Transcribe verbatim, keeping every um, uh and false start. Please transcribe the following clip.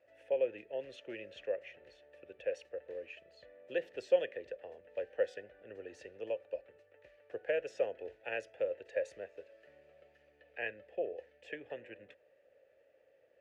Follow the on-screen instructions for the test preparations. Lift the sonicator arm by pressing and releasing the lock button. Prepare the sample as per the test method. And pour two hundred